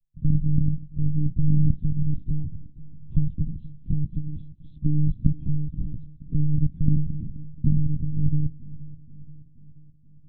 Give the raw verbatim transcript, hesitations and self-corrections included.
Things running, everything would suddenly stop. Hospitals, factories, schools, and power plants, they all depend on you, no matter the weather.